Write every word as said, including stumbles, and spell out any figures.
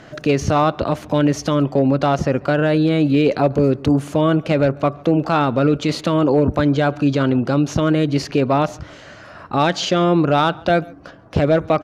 के साथ अफ़गानिस्तान को मुतासर कर रही हैं। ये अब तूफ़ान खैबर पख्तूनख्वा, बलूचिस्तान और पंजाब की जानिब गमसान है, जिसके बाद आज शाम रात तक खैबर